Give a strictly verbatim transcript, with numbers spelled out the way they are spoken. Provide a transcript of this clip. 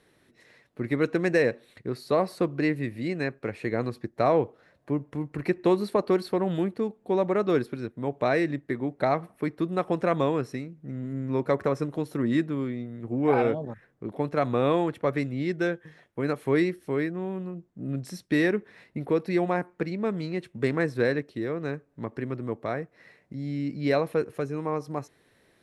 Porque, pra ter uma ideia, eu só sobrevivi, né, pra chegar no hospital, por, por- porque todos os fatores foram muito colaboradores. Por exemplo, meu pai, ele pegou o carro, foi tudo na contramão, assim, em local que estava sendo construído, em rua, Caramba. contramão, tipo avenida, foi, na, foi, foi no, no, no desespero, enquanto ia uma prima minha, tipo, bem mais velha que eu, né, uma prima do meu pai, e, e ela fa- fazendo umas